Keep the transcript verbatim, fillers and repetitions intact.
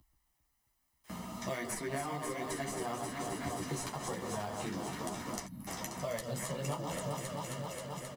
Alright, so now we're going to test out this upright without you. Alright, let's set it up.